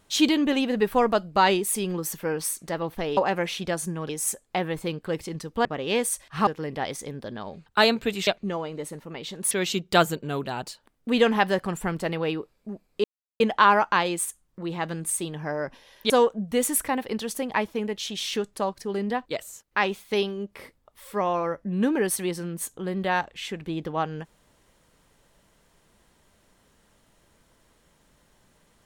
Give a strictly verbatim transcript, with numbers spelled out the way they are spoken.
She didn't believe it before, but by seeing Lucifer's devil face, however, she doesn't notice everything clicked into place. But it is how Linda is in the know. I am pretty sure knowing this information. Sure, she doesn't know that. We don't have that confirmed anyway. In our eyes, we haven't seen her. Yeah. So this is kind of interesting. I think that she should talk to Linda. Yes. I think for numerous reasons, Linda should be the one